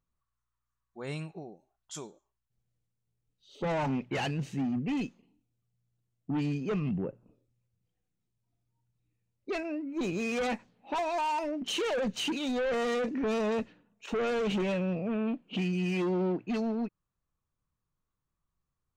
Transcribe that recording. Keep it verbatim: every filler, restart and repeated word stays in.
为有主。上言是理，为应物。因以风切切个吹行悠悠。